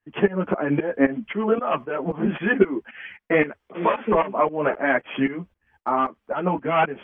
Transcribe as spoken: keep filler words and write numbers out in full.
He came across, and, that, and true enough, that was you. And first off, I want to ask you, uh, I know God is